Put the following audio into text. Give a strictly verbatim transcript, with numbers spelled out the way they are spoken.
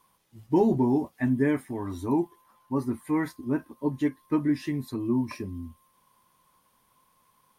Bobo, and therefore Zope, was the first web object publishing solution.